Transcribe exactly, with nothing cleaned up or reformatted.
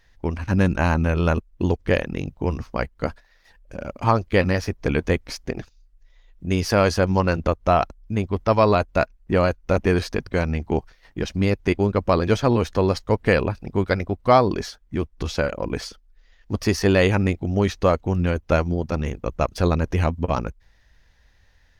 kun hänen äänellä lukee niin kuin vaikka hankkeen esittelytekstin, niin se on semmoinen tota, niin kuin tavalla, että jo, että tietysti että niin kuin, jos miettii kuinka paljon, jos haluaisi tuollaista kokeilla, niin kuinka niin kuin kallis juttu se olisi. Mutta siis sille ihan niin kuin muistoa kunnioittaa ja muuta, niin tota, sellainen ihan vaan, että